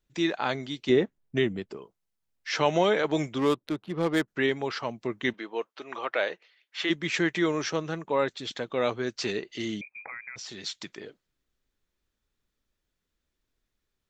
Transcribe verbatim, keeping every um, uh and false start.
নীতির আঙ্গিকে নির্মিত। সময় এবং দূরত্ব কিভাবে প্রেম ও সম্পর্কের বিবর্তন ঘটায় সেই বিষয়টি অনুসন্ধান করার চেষ্টা করা হয়েছে এই সিরিজটিতে।